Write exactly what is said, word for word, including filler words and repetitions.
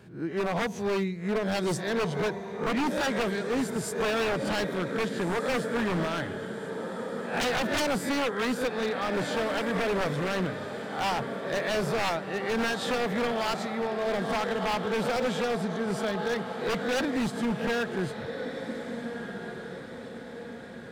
You know, hopefully you don't have this image, but when you think of at least the stereotype for a Christian, what goes through your mind? I, I've kind of seen it recently on the show Everybody Loves Raymond. Uh, as uh, in that show, if you don't watch it, you won't know what I'm talking about, but there's other shows that do the same thing. They created these two characters